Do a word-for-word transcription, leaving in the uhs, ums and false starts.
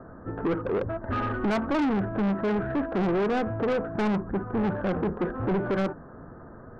Напомню, что Михаил Шишкин — лауреат трех самых престижных российских литературных